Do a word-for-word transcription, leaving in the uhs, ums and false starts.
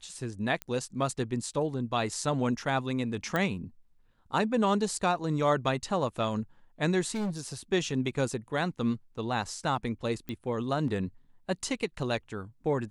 His necklace must have been stolen by someone traveling in the train. I've been on to Scotland Yard by telephone, and there seems a suspicion because at Grantham, the last stopping place before London, a ticket collector boarded